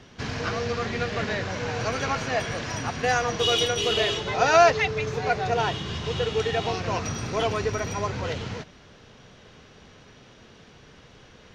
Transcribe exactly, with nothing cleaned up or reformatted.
আনন্দকর মিলন করবে বুঝতে পারছেন আপনি আনন্দকর মিলন করবেন এই সুপার চালায় পুতের গড়িটা বন্ধ গরম হয়ে যাবে খাবার পরে